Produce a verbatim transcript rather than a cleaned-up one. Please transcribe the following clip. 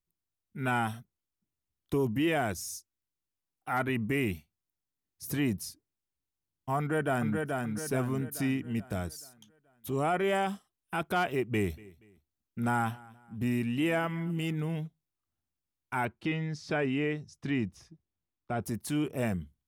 na Tobias Aribe Street, one hundred seventy meters. Tụgharịa aka ekpe na Biliaminu Akinsaye Street, thirty-two M.